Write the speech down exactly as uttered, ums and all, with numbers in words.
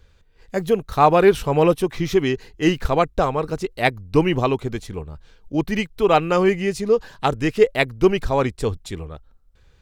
একজন খাবারের সমালোচক হিসেবে, এই খাবারটা আমার কাছে একদমই ভালো খেতে ছিল না। অতিরিক্ত রান্না হয়ে গিয়েছিল আর দেখে একদমই খাওয়ার ইচ্ছা হচ্ছিল না।